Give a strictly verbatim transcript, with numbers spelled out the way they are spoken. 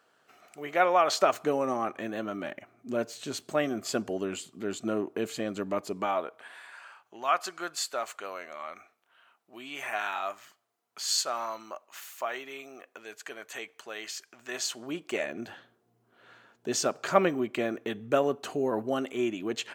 we got a lot of stuff going on in M M A. That's just plain and simple. There's there's no ifs, ands, or buts about it. Lots of good stuff going on. We have some fighting that's going to take place this weekend, this upcoming weekend at Bellator one eighty, which